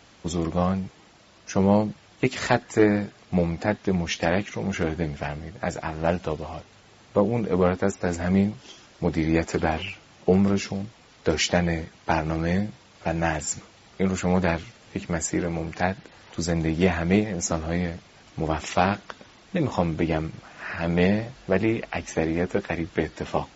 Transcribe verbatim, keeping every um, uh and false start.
بزرگان شما یک خط ممتد مشترک رو مشاهده می‌فرمایید از اول تا به حال و اون عبارت است از همین مدیریت بر عمرشون، داشتن برنامه و نظم. این رو شما در یک مسیر ممتد تو زندگی همه انسان‌های موفق، نمیخوام بگم همه، ولی اکثریت قریب به اتفاق